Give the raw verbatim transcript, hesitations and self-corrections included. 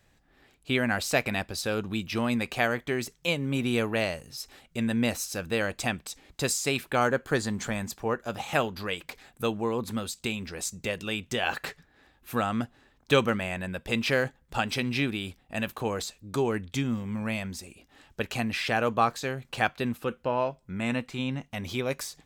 Here in our second episode, we join the characters in media res, in the midst of their attempt to safeguard a prison transport of Helldrake, the world's most dangerous deadly duck. From Doberman and the Pincher, Punch and Judy, and of course, Gore Doom Ramsey. But can Shadowboxer, Captain Football, Manatine, and Helix